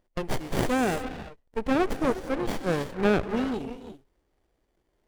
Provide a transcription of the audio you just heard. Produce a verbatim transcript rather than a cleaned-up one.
And she said, "The gospel of punishment, not we."